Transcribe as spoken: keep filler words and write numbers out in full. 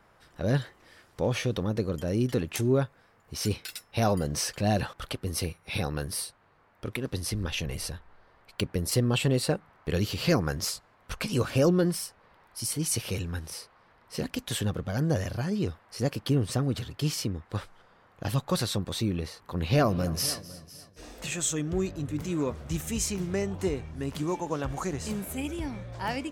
A ver, pollo, tomate cortadito, lechuga. Y sí, Hellmann's, claro. ¿Por qué pensé Hellmann's? ¿Por qué no pensé en mayonesa? Es que pensé en mayonesa, pero dije Hellmann's. ¿Por qué digo Hellmann's si se dice Hellmann's? ¿Será que esto es una propaganda de radio? ¿Será que quiere un sándwich riquísimo? Pues las dos cosas son posibles con Hellmann's. Yo soy muy intuitivo. Difícilmente me equivoco con las mujeres. ¿En serio? A ver...